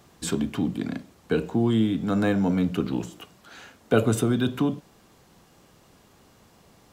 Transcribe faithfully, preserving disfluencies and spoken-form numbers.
solitudine, per cui non è il momento giusto. Per questo video è tutto.